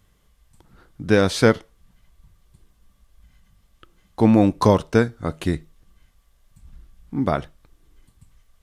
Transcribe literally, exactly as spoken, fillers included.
de hacer como un corte aquí. Vale.